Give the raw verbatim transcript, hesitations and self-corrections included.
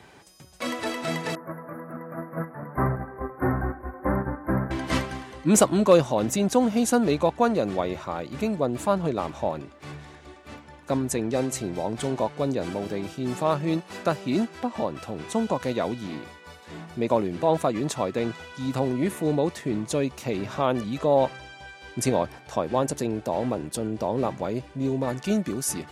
五十五具韓戰中犧牲美國軍人遺骸已經運返去南韓。金正恩前往中國軍人墓地獻花圈，凸顯北韓同中國嘅友誼。美國聯邦法院裁定兒童與父母團聚期限已過。此外，台灣執政黨民進黨立委廖萬堅表示，